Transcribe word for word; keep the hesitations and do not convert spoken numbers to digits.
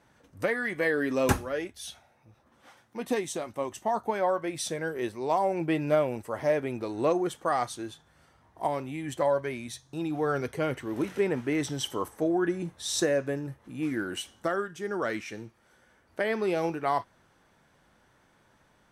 Very, very low rates. Let me tell you something, folks. Parkway R V Center has long been known for having the lowest prices on used R Vs anywhere in the country. We've been in business for forty-seven years. Third generation. Family owned and operated.